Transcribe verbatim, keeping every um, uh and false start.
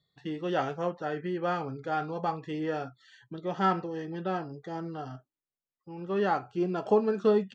ทีก็อยากให้เข้าใจพี่บ้างเหมือนกันว่าบางทีอ่ะมันก็ห้ามตัวเองไม่ได้เหมือนกันน่ะ มันก็อยากกินอ่ะ คนมันเคย